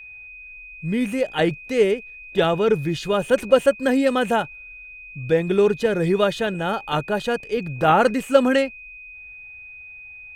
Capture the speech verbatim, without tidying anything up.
मी जे ऐकतेय त्यावर विश्वासच बसत नाहीये माझा! बेंगलोरच्या रहिवाशांना आकाशात एक दार दिसलं म्हणे!